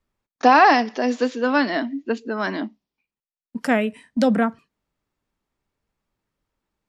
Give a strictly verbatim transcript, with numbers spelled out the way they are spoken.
Tak, tak, zdecydowanie, zdecydowanie. Okej, dobra.